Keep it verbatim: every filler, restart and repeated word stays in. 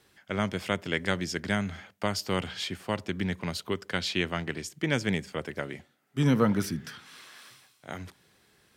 Îl am pe fratele Gabi Zăgrean, pastor și foarte bine cunoscut ca și evanghelist. Bine ați venit, frate Gabi! Bine v-am găsit!